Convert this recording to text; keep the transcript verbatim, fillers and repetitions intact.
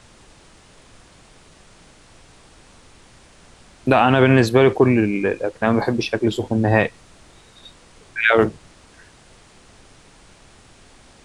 لا، انا بالنسبه لي كل ال- الاكل، انا ما بحبش اكل سخن نهائي.